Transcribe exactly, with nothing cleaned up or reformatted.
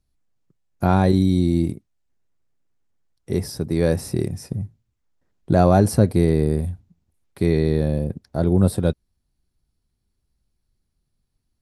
Hay, eso te iba a decir, sí. La balsa que, que algunos se la